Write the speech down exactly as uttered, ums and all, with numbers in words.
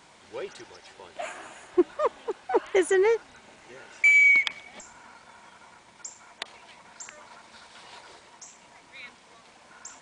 Way too much fun. Isn't it? Yes.